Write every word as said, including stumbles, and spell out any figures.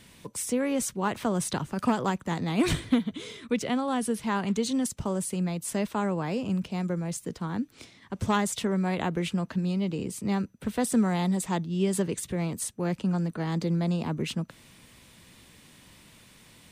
Serious Whitefella Stuff, I quite like that name, which analyses how Indigenous policy made so far away, in Canberra most of the time, applies to remote Aboriginal communities. Now, Professor Moran has had years of experience working on the ground in many Aboriginal communities.